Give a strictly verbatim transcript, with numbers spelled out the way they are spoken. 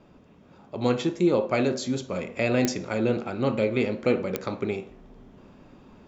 A majority of pilots used by airlines in Ireland are not directly employed by the company.